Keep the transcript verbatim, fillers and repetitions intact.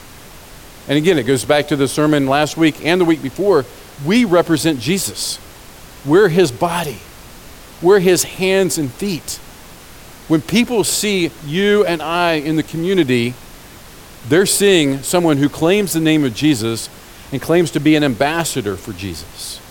And again, it goes back to the sermon last week and the week before. We represent Jesus. We're his body. We're his hands and feet. When people see you and I in the community, they're seeing someone who claims the name of Jesus and claims to be an ambassador for Jesus.